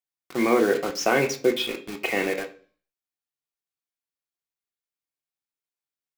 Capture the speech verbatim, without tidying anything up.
promoter of science fiction in Canada.